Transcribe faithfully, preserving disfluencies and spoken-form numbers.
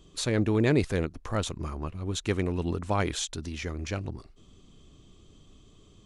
say I'm doing anything at the present moment. I was giving a little advice to these young gentlemen.